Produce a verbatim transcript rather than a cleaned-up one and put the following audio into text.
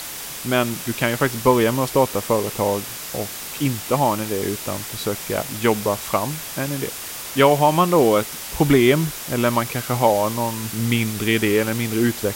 Men du kan ju faktiskt börja med att starta företag och inte ha en idé utan försöka jobba fram en idé. Ja, har man då ett problem eller man kanske har någon mindre idé eller mindre utveckling